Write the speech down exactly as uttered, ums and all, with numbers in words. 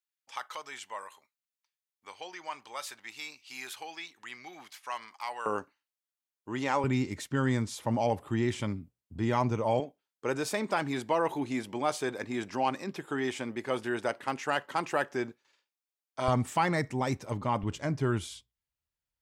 HaKadosh Baruch Hu. The Holy One, blessed be He. He is holy, removed from our reality, experience, from all of creation, beyond it all. But at the same time, He is Baruch Hu, He is blessed, and He is drawn into creation because there is that contract, contracted, um, finite light of God which enters